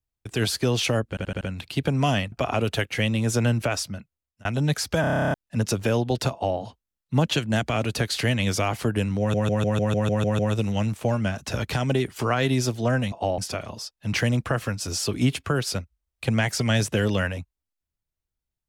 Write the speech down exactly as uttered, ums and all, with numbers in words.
get their skills sharpened. Keep in mind, AutoTech training is an investment, not an expense, and it's available to all. Much of Napa AutoTech's training is offered in more, more, more, more, more, more, more than one format to accommodate varieties of learning, all styles, and training preferences so each person can maximize their learning.